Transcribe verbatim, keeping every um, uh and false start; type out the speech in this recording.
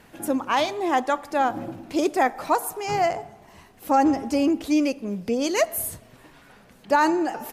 Zum einen Herr Doktor Peter Kosmiel von den Kliniken Belitz, dann